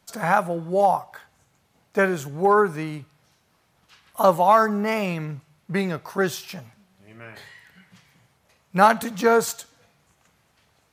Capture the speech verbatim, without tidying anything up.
to have a walk that is worthy of our name being a Christian. Amen. Not to just